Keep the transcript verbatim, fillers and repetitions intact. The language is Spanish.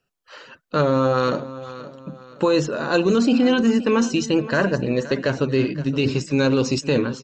Ah, pues algunos ingenieros de sistemas sí se encargan, en este caso, de, de- de gestionar los sistemas.